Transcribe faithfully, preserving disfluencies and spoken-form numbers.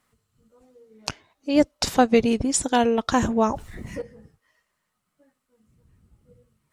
Yeṭṭef abrid-is ɣer lqahwa.